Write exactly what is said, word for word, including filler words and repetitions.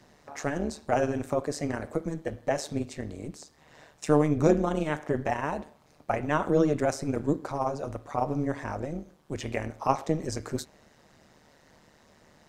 trends rather than focusing on equipment that best meets your needs, throwing good money after bad by not really addressing the root cause of the problem you're having, which again often is acoustic.